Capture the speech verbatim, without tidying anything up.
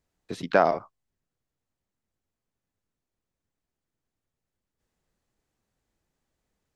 necesitaba.